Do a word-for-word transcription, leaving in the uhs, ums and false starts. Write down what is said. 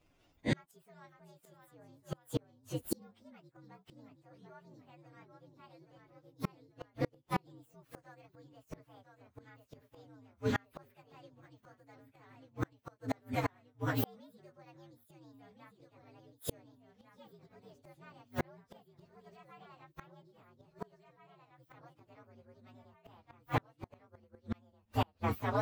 Ma ci sono alcune eccezioni. In un clima di combattimento gli uomini tendono a diventare iperprotettivi. Nessun fotografo di destra fotografo maschio o femmina può scattare buone foto dallo scalo. Sei mesi dopo la mia missione in Nord Africa per la missione, chiesi di poter tornare al fronte e fotografare la campagna d'Italia. Questa volta però volevo rimanere a terra. Questa volta però volevo rimanere a terra.